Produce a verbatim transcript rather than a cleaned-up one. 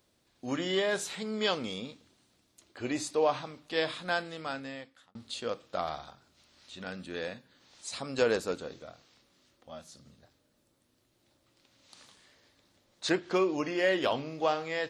우리의 생명이 그리스도와 함께 하나님 안에 감추었다. 지난주에 삼 절에서 저희가 보았습니다. 즉 그 우리의 영광의